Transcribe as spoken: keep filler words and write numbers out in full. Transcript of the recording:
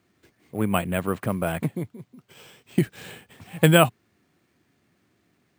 We might never have come back. you, and the